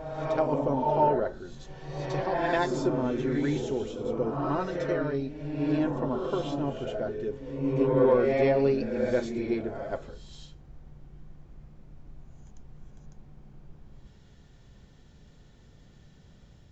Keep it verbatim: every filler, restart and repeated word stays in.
telephone call records to help maximize your resources, both monetary and from a personal perspective, in your daily investigative efforts.